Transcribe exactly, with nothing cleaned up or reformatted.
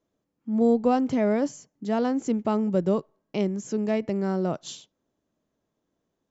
Moh Guan Terrace Jalan Simpang Bedok and Sungei Tengah Lodge